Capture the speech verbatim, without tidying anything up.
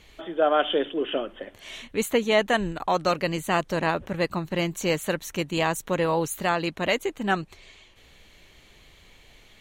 i za vaše slušalce. Vi ste jedan od organizatora prve konferencije srpske dijaspore u Australiji, pa recite nam